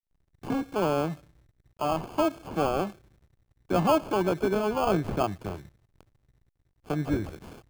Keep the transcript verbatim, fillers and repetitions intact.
people are hopeful, they're hopeful that they're going to learn something from Jesus.